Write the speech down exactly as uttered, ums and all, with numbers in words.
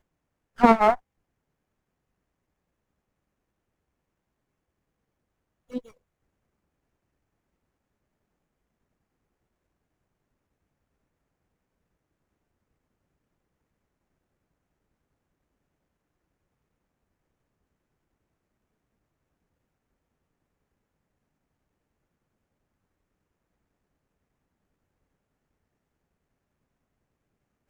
हाँ हाँ। हम्म,